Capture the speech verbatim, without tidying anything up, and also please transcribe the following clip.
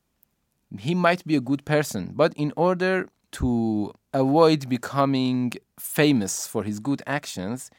he might be a good person, but in order to avoid becoming famous for his good actions,